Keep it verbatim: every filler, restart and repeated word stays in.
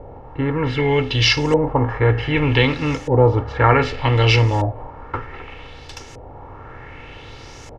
Ebenso die Schulung von kreativem Denken oder soziales Engagement.